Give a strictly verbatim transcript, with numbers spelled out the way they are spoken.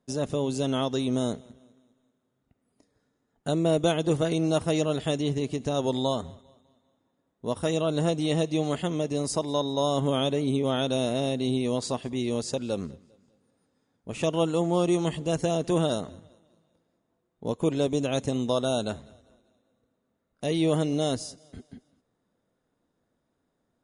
فوزا عظيما. أما بعد، فإن خير الحديث كتاب الله، وخير الهدي هدي محمد صلى الله عليه وعلى آله وصحبه وسلم، وشر الأمور محدثاتها، وكل بدعة ضلالة. أيها الناس،